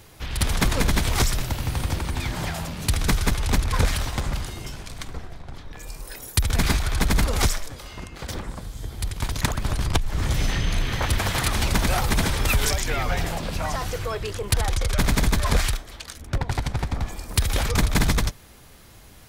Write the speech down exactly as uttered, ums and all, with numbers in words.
Deploy beacon planted.